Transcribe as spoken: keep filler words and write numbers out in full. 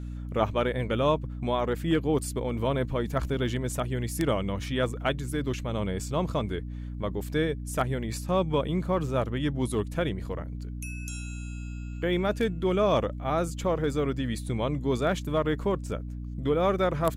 رهبر انقلاب معرفی قدس به عنوان پایتخت رژیم صهیونیستی را ناشی از عجز دشمنان اسلام خوانده و گفته صهیونیست‌ها با این کار ضربه بزرگتری می‌خورند. قیمت دلار از چهار هزار و دویست تومان گذشت و رکورد زد. دلار در هفت